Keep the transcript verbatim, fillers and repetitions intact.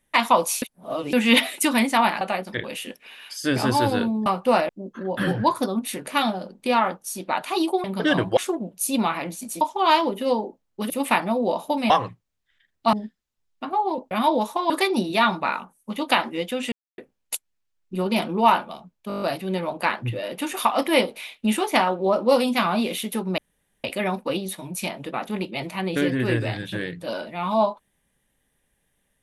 太好奇了，就是就很想把它到底怎么对，回事。是然后是是是，啊，对，我我我我可能只看了第二季吧，它一共可能有点忘是五季吗还是几季？后来我就我就反正我后面，忘了。然后然后我后就跟你一样吧，我就感觉就是有点乱了，对，就那种感嗯觉，就是好，呃对，你说起来，我我有印象，好像也是就每每个人回忆从前，对吧？就里面他那些对对对对队员什么对对，的，然后。